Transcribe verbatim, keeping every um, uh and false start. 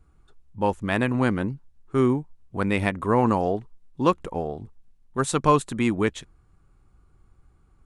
both men and women, who, when they had grown old, looked old, were supposed to be witches.